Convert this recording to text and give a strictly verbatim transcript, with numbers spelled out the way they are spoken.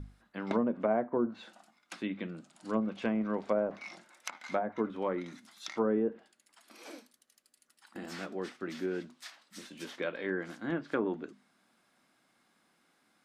and run it backwards, so you can run the chain real fast backwards while you spray it, and that works pretty good. This has just got air in it, and it's got a little bit